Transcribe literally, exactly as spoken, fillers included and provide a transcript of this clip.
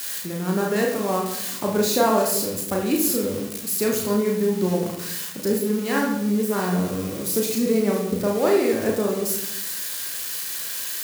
Она до этого обращалась в полицию с тем, что он ее бил дома. То есть для меня, не знаю, с точки зрения бытовой, это